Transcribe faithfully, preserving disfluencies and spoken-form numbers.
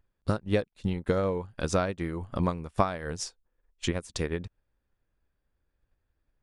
Not yet can you go, as I do, among the fires. She hesitated.